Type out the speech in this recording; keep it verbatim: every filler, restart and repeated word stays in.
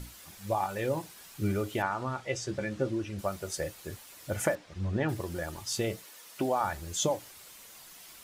Valeo, lui lo chiama S trentadue cinquantasette. Perfetto, non è un problema. Se tu hai nel software